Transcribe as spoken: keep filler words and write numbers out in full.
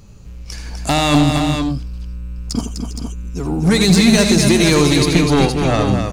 Um, Riggins, you got this video of these people um,